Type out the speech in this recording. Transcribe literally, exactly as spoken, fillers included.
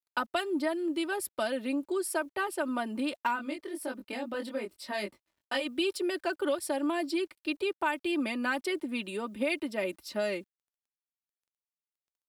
अपन जन्मदिवस पर रिंकू सबटा सम्बन्धी आ मित्रसभकेँ बजबैत छथि, एहि बीचमे ककरो शर्माजीक किटी पार्टीमे नाचैत वीडियो भेटि जाइत छै।